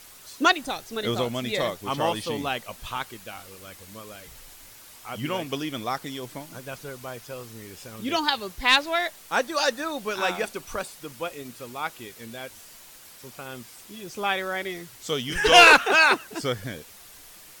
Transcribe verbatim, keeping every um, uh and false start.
Money Talks. Money Talks. It was Talks. on Money yeah. Talk. With I'm Charlie also Sheen. like a pocket dialer, like a like. I'd you don't like, believe in locking your phone? That's what everybody tells me. To sound. You good. Don't have a password? I do, I do, but like uh, you have to press the button to lock it, and that's sometimes you just slide it right in. So you go. so